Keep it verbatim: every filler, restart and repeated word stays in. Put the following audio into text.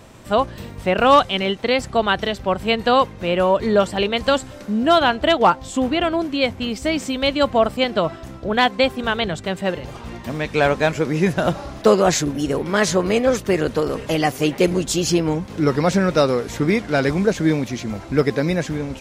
cerró en el tres coma tres por ciento, pero los alimentos no dan tregua, subieron un dieciséis coma cinco por ciento, una décima menos que en febrero. Hombre, claro que han subido. Todo ha subido, más o menos, pero todo. El aceite muchísimo. Lo que más he notado, subir, la legumbre ha subido muchísimo, lo que también ha subido mucho.